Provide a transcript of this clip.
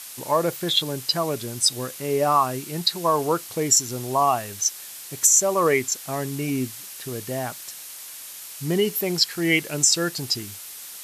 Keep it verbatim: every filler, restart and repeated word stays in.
Artificial intelligence, or A I, into our workplaces and lives accelerates our need to adapt. Many things create uncertainty.